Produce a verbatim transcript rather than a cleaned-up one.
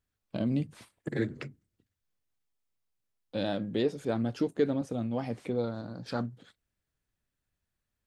فاهمني؟ يعني بيصف، يعني ما تشوف كده مثلا واحد كده شاب